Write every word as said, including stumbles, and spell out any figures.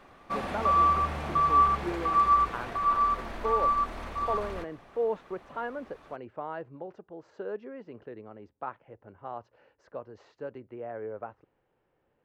Development of people's viewing and action sport. Following an enforced retirement at twenty-five, multiple surgeries, including on his back, hip and heart, Scott has studied the area of athletics.